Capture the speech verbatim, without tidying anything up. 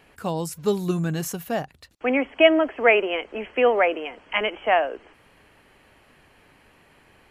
calls the luminous effect. When your skin looks radiant, you feel radiant, and it shows.